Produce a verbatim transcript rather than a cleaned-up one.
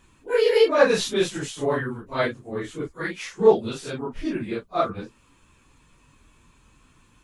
What do you mean by this, Mister Sawyer? Replied the voice with great shrillness and rapidity of utterance.